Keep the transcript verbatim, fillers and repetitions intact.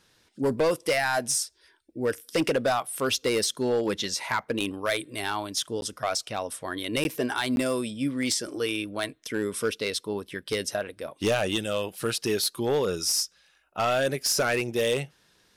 we're both dads. We're thinking about first day of school, which is happening right now in schools across California. Nathan, I know you recently went through first day of school with your kids. How did it go? Yeah, you know, first day of school is uh, an exciting day.